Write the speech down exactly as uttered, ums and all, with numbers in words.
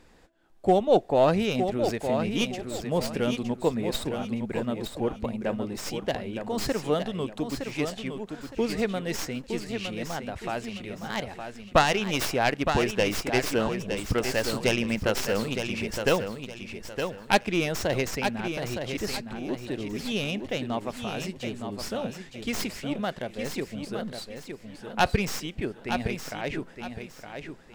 Como ocorre entre Como os efemerídeos, mostrando no começo a membrana do corpo ainda amolecida e conservando no tubo digestivo os remanescentes de gema da fase embrionária, para iniciar depois da excreção os processos de alimentação e digestão, a criança recém-nata retira-se do útero e entra em nova fase de evolução que se firma através de alguns anos. A princípio tem rei frágil,